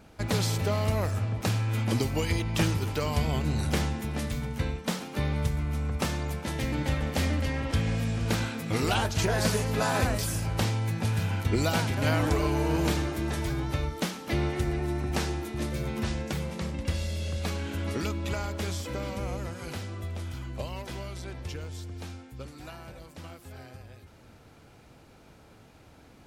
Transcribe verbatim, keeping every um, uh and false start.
Like a star on the way to the dawn. Like traffic lights, like an arrow. Look like a star, or was it just the light of my face?